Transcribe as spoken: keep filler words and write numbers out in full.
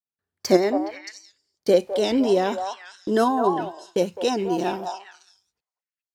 ten, tekenya, no, tekenya.